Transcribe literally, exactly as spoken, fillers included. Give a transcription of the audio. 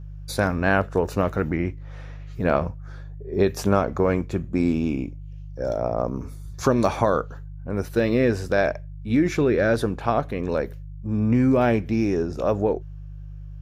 sound natural. It's not going to be, you know, it's not going to be um, from the heart. And the thing is that usually as I'm talking, like new ideas of what